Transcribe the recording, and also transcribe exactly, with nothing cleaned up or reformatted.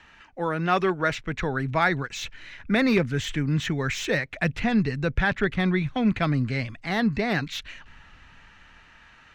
or another respiratory virus. Many of the students who are sick attended the Patrick Henry homecoming game and dance